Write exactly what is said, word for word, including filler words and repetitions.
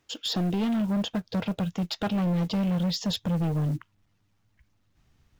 S'envien alguns vectors repartits per la imatge i la resta es prediuen.